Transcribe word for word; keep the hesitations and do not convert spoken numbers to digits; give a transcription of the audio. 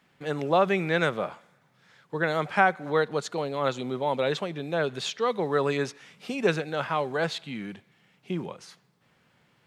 in loving Nineveh. We're going to unpack where, what's going on as we move on, but I just want you to know the struggle really is he doesn't know how rescued he was.